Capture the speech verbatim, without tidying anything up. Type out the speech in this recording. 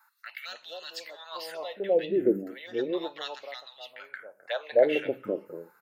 Адвер було нацьковано силою людини, двоюрідного брата хана Узбека, темника Шевка.